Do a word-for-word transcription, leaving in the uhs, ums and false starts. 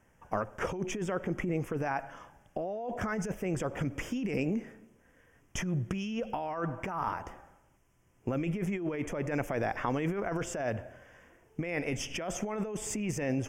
Our coaches are competing for that. All kinds of things are competing to be our God. Let me give you a way to identify that. How many of you have ever said, man, it's just one of those seasons